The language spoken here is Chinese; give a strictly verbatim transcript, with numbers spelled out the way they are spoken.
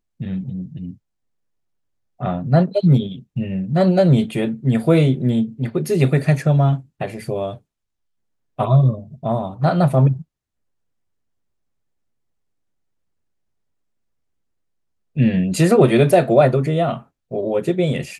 嗯嗯嗯。啊，那那你，嗯，那那你觉你会你你会自己会开车吗？还是说，哦哦，那那方面，嗯，其实我觉得在国外都这样，我我这边也是。